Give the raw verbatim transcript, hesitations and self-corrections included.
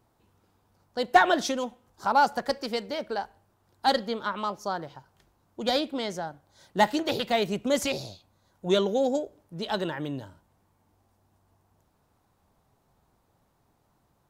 طيب تعمل شنو؟ خلاص تكتف يديك؟ لا، أردم أعمال صالحة وجايك ميزان. لكن دي حكاية يتمسح ويلغوه دي أقنع منها.